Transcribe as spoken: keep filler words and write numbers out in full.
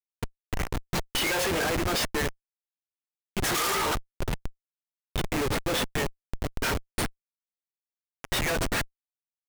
しがつに入りまして、